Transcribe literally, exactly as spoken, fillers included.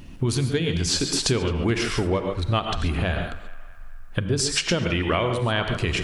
It was in vain to sit still and wish for what was not to be had, and this extremity roused my application.